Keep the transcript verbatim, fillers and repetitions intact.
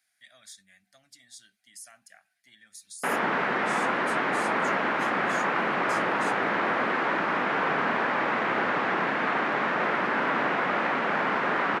民二十年，东进士第三甲第六十四